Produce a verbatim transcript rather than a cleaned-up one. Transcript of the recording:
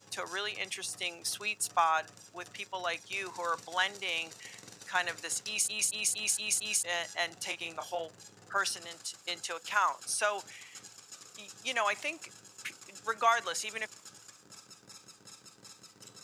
to a really interesting sweet spot with people like you who are blending kind of this east, east, east, east, east, east, and, and taking the whole person into, into account. So, you know, I think regardless, even if